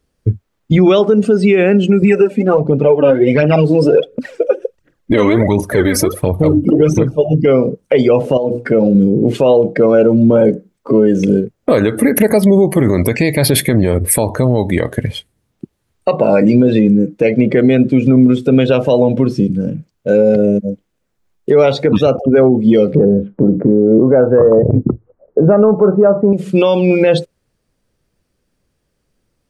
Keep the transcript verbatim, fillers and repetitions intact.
E o Elton fazia anos no dia da final contra o Braga e ganhámos um zero. Eu lembro gol de cabeça de Falcão. Cabeça de Falcão. Aí, ó, Falcão, meu. O Falcão era uma coisa. Olha, por, por acaso uma boa pergunta. Quem é que achas que é melhor, Falcão ou Gyökeres? Ah pá, olha, imagina. Tecnicamente os números também já falam por si, não é? Uh, eu acho que apesar de tudo é o Gyökeres, porque o gajo é... Já não parecia assim um fenómeno neste...